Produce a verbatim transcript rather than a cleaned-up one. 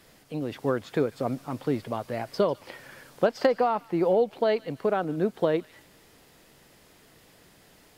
English words to it, so I'm, I'm pleased about that. So let's take off the old plate and put on the new plate.